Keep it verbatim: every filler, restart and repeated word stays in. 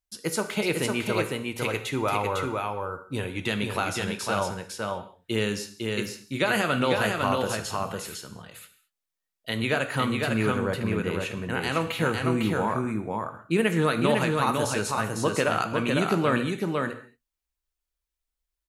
It's okay if it's they okay need to like they need to like a two hour, two hour, you know, Udemy, you know, class, Udemy in Excel, class in Excel. Is is you got to have a null hypothesis, hypothesis in life, and you got to come, you got to come to me with a recommendation. And I don't care who you are, who you are. Even if you're like null hypothesis, like look it up. I mean, you can learn, you can learn.